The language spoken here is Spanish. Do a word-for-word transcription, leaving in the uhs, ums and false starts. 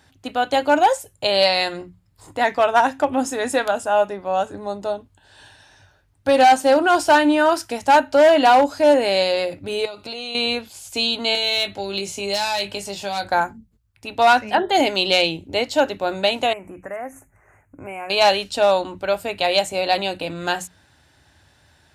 Tipo, ¿te acordás? Eh, ¿Te acordás como si hubiese pasado, tipo, hace un montón? Pero hace unos años que está todo el auge de videoclips, cine, publicidad y qué sé yo acá. Tipo, a- Sí. antes de Milei. De hecho, tipo, en veinte veintitrés me había dicho un profe que había sido el año que más